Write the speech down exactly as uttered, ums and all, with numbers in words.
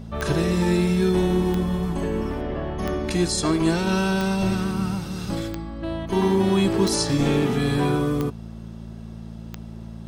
Creio que sonhar o impossível